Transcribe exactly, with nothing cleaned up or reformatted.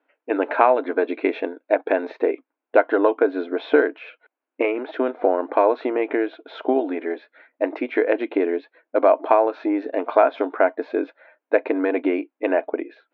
in the College of Education at Penn State. Doctor Lopez's research aims to inform policymakers, school leaders, and teacher educators about policies and classroom practices that can mitigate inequities.